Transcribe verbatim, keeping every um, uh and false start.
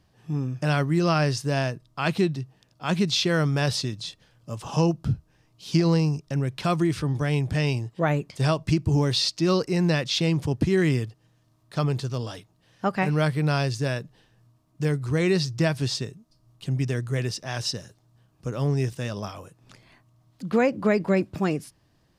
Hmm. And I realized that I could, I could share a message of hope, healing, and recovery from brain pain, right, to help people who are still in that shameful period come into the light. Okay. And recognize that their greatest deficit can be their greatest asset, but only if they allow it. Great, great, great points.